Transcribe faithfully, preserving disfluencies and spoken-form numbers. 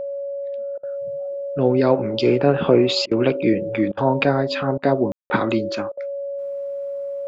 老友唔記得去小瀝源元康街參加緩跑練習